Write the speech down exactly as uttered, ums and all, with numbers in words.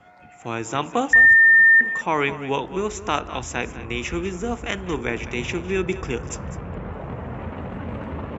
For example, coring work will start outside the nature reserve and no vegetation will be cleared.